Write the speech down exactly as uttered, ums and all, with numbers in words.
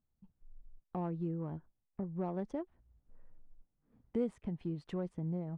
Are you a, a relative? This confused Joyce anew.